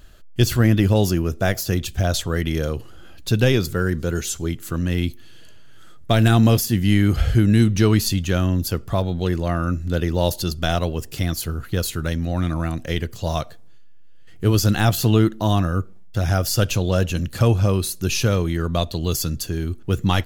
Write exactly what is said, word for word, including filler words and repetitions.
It's Randy Halsey with Backstage Pass Radio. Today is very bittersweet for me. By now, most of you who knew Joey C. Jones have probably learned that he lost his battle with cancer yesterday morning around eight o'clock. It was an absolute honor to have such a legend co-host the show you're about to listen to with Mike